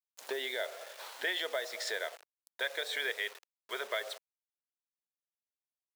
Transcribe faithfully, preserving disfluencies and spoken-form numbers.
There you go. There's your basic setup. That goes through the head with a bait spring.